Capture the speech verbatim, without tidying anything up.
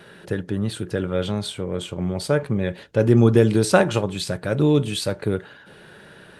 tel pénis ou tel vagin sur, sur mon sac, mais t'as des modèles de sacs, genre du sac à dos, du sac. euh,